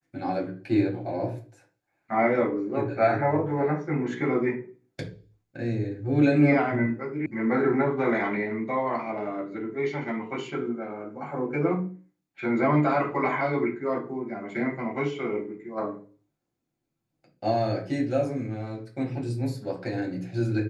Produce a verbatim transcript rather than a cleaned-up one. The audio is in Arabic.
من على بكير، عرفت ايوه بالظبط، كده احنا يعني. برضه نفس المشكله دي. ايه هو لانه يعني من بدري من بدري بنفضل يعني ندور على ريزرفيشن عشان نخش ال- البحر وكده، عشان زي ما انت عارف كل حاجه بالكيو ار كود، يعني مش هينفع نخش بالكيو ار. اه اكيد لازم آه، تكون حجز مسبق، يعني تحجز لك